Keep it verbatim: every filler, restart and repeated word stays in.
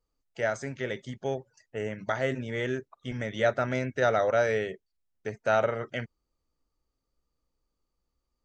que hacen que el equipo eh, baje el nivel inmediatamente a la hora de, de estar en